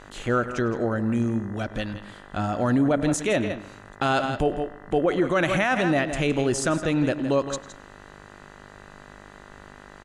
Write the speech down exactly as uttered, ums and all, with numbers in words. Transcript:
character or a new weapon uh, or a new weapon skin. Uh, but, but what you're going to have in that table is something that looks